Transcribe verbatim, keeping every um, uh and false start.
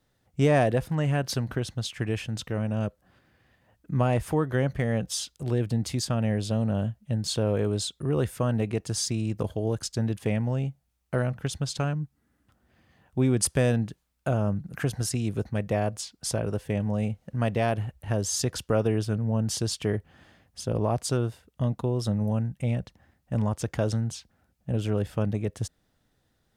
Yeah, I definitely had some Christmas traditions growing up. My four grandparents lived in Tucson, Arizona, and so it was really fun to get to see the whole extended family around Christmas time. We would spend um, Christmas Eve with my dad's side of the family. And my dad has six brothers and one sister, so lots of uncles and one aunt and lots of cousins. It was really fun to get to